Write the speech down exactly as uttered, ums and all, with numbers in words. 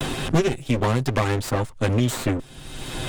With it, he wanted to buy himself a new suit.